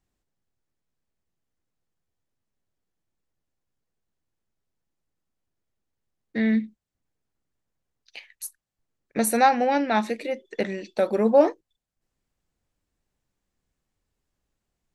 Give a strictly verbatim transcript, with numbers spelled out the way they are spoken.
امم. بس انا عموما مع فكرة التجربة.